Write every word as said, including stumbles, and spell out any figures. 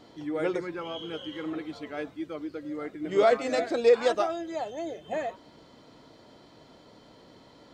UIT में जब आपने अतिक्रमण की शिकायत की तो अभी तक यूआईटी ने यूआईटी ने एक्शन ले लिया था।